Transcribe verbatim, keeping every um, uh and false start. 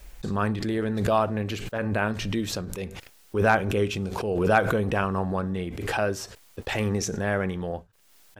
mindedly are in the garden and just bend down to do something without engaging the core, without going down on one knee, because the pain isn't there anymore.